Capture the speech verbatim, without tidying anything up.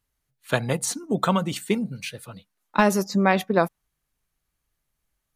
Vernetzen? Wo kann man dich finden, Stefanie? Also zum Beispiel auf